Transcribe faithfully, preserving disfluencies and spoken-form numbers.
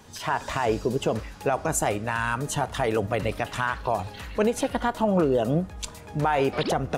ชาไทยคุณผู้ชมเราก็ใส่น้ำชาไทยลงไปในกระทะก่อนวันนี้ใช้กระทะทองเหลืองใบประจำต